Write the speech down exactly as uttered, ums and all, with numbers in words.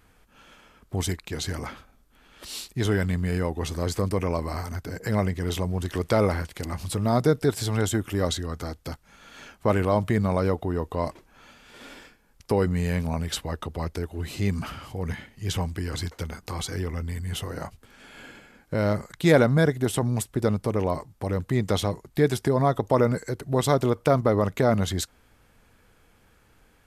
musiikkia siellä isojen nimien joukossa, tai sitä on todella vähän, että englanninkielisellä musiikilla tällä hetkellä. Mutta nämä on tietysti sellaisia sykliasioita, että välillä on pinnalla joku, joka toimii englanniksi, vaikkapa, että joku him on isompi ja sitten taas ei ole niin isoja. Kielen merkitys on minusta pitänyt todella paljon pintansa. Tietysti on aika paljon, että voisi ajatella, että tämän päivän käännös siis